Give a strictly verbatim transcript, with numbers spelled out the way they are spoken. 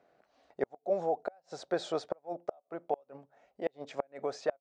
Eu vou convocar essas pessoas para voltar para o hipódromo e a gente vai negociar